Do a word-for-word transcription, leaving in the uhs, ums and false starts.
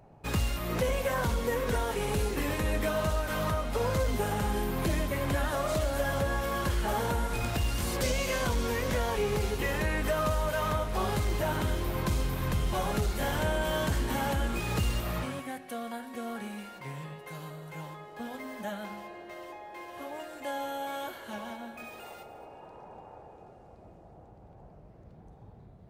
네가 없는 거리를 걸어본다 그게 나오다 네가 없는 거리를 걸어본다 오다 네가 떠난 거리를 걸어본다 본다